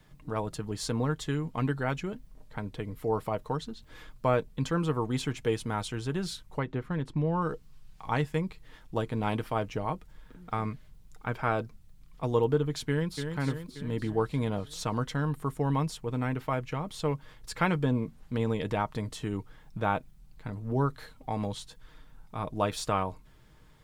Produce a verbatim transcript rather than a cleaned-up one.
relatively similar to undergraduate, kind of taking four or five courses. But in terms of a research-based master's, it is quite different. It's more, I think, like a nine to five job. Um, I've had a little bit of experience, experience kind of experience, maybe experience. working in a summer term for four months with a nine to five job. So it's kind of been mainly adapting to that kind of work, almost uh, lifestyle.